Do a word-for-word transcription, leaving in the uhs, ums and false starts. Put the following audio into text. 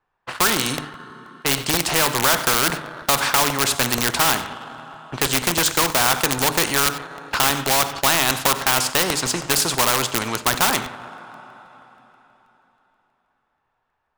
free a detailed record of how you were spending your time. Because you can just go back and look at your time block plan for past days and see, this is what I was doing with my time.